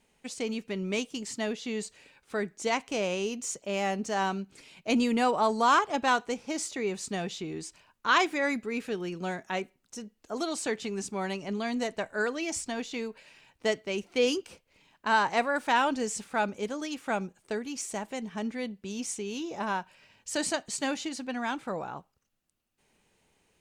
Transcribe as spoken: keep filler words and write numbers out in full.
understand you've been making snowshoes for decades, and um, and you know a lot about the history of snowshoes. I very briefly learned, I did a little searching this morning and learned that the earliest snowshoe that they think uh, ever found is from Italy from thirty-seven hundred B C. Uh, so, so snowshoes have been around for a while.